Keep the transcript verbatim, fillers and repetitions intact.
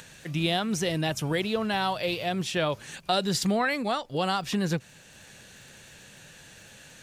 D Ms, and that's Radio Now A M show. Uh, this morning, well, one option is a